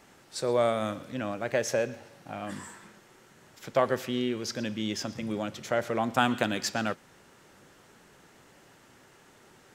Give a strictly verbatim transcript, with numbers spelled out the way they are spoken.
So, uh, you know, like I said, um, photography was going to be something we wanted to try for a long time, kind of expand our